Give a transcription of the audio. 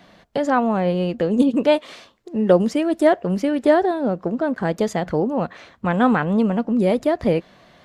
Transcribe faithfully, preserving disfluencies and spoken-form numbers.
Cái xong rồi tự nhiên cái đụng xíu cái chết, đụng xíu cái chết á, rồi cũng có thời chơi xạ thủ mà mà nó mạnh nhưng mà nó cũng dễ chết thiệt.